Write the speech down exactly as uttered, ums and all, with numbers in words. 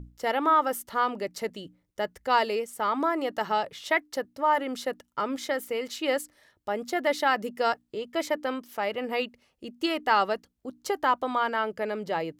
चरमावस्थां गच्छति, तत्काले सामान्यतः षट्चत्वारिंशत् अंश सेल्सियस् पञ्चदशाधिक एकशतं फैरन्हैट् इत्येतावत् उच्चतापमानाङ्कनं जायते।